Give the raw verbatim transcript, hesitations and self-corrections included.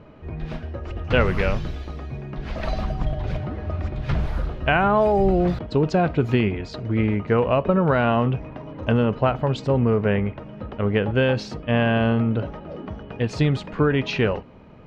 There we go. Ow! So what's after these? We go up and around, and then the platform's still moving, and we get this, and it seems pretty chill.